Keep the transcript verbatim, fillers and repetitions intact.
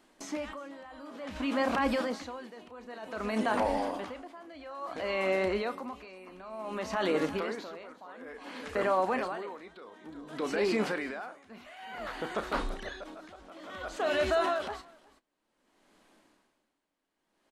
Con la luz del primer rayo de sol después de la tormenta. No. Me estoy empezando yo, eh, yo como que no me sale decir esto, ¿eh, Juan? Pero bueno, es vale. Muy bonito. Donde sí. hay sinceridad. Sobre todo...